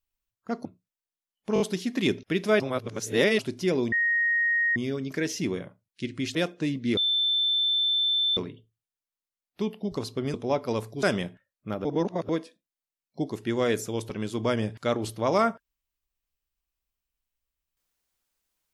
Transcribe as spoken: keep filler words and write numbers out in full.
Как он? Просто хитрит, притворяется постоянно, что тело у нее некрасивое. Кирпич ряд-то и белый. Тут Кука вспоминала, плакала вкусами. Надо побороть. Кука впивается острыми зубами в кору ствола.